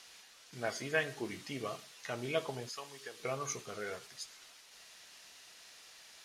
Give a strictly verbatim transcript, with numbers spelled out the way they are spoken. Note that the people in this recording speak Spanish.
Nacida en Curitiba, Camila comenzó muy temprano su carrera artística.